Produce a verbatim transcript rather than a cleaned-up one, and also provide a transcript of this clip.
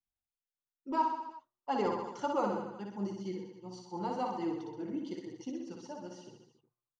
Bah, allez hop, très bonne, répondit-il, lorsqu'on hasardait autour de lui quelques timides observations.